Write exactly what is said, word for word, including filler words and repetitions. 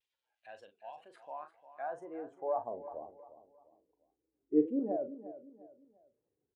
as an office clock as it is for a home clock. If you have